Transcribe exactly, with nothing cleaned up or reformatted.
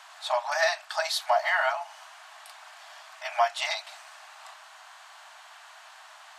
So I'll go ahead and place my arrow in my jig.